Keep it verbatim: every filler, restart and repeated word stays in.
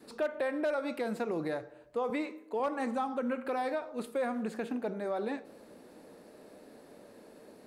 उसका टेंडर अभी कैंसिल हो गया है, तो अभी कौन एग्जाम कंडक्ट कराएगा उस पर हम डिस्कशन करने वाले हैं।